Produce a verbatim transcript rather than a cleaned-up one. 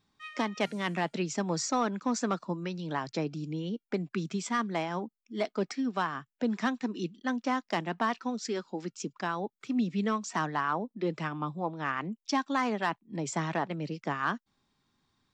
การจัดงานราตรีสโมสรของสมาคมแม่หญิงลาวใจดีนี้เป็นปีที่สามแล้วและก็ถือว่าเป็นครั้งทำอิฐหลังจากการระบาดของเชื้อโควิด สิบเก้า ที่มีพี่น้องชาวลาวเดินทางมาร่วมงานจากหลายรัฐในสหรัฐอเมริกา